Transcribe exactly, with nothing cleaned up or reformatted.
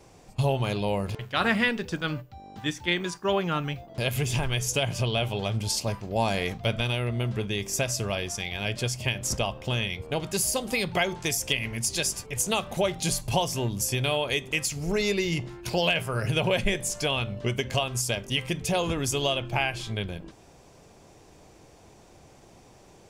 Oh my lord. I gotta hand it to them. This game is growing on me. Every time I start a level, I'm just like, why? But then I remember the accessorizing and I just can't stop playing. No, but there's something about this game. It's just, it's not quite just puzzles, you know? It, it's really clever the way it's done with the concept. You can tell there was a lot of passion in it.